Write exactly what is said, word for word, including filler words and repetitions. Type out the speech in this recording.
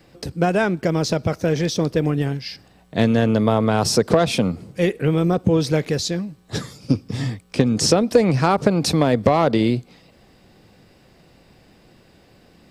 Madame commence à partager son témoignage. And then the mom asks the question. Et le maman pose la question. Can something happen to my body